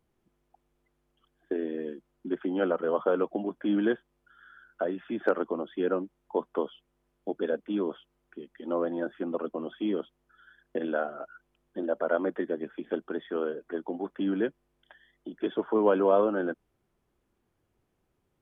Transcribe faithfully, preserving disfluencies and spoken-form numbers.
se definió la rebaja de los combustibles, ahí sí se reconocieron costos operativos que, que no venían siendo reconocidos en la, en la paramétrica que fija el precio de, del combustible, y que eso fue evaluado en el